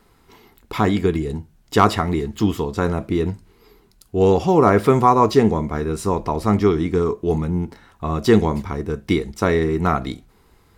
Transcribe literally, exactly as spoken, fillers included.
派一个连加强连驻守在那边。我后来分发到建管排的时候，岛上就有一个我们呃建管排的点在那里。